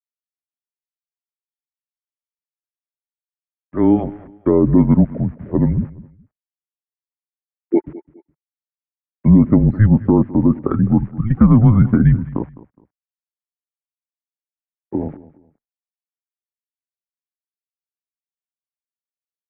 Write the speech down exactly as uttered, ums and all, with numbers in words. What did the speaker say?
اه ده ده روك والحلم ده. هي كان مصيبة الصراحة اتفرجت عليه برضه في كذا جزء تقريبا الصراحة. اه